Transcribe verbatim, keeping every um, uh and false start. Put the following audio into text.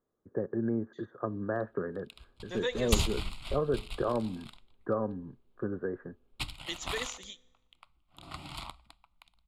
that it means it's I'm mastering it. It's the a, thing that, is, was a, that was a dumb, dumb pronunciation. It's basically